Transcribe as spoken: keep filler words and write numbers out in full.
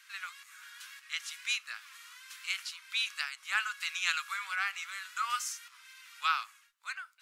El Chipita. El Chipita. Ya lo tenía. Lo puede mejorar a nivel dos. Wow. Bueno.